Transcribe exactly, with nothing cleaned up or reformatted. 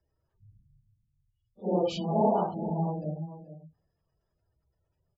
Точно, да, да, да.